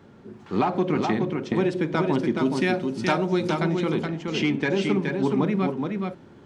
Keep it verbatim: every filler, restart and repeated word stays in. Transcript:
La Cotroceni, voi respecta Constituția, dar nu voi încălca nicio lege. Și interesul urmării va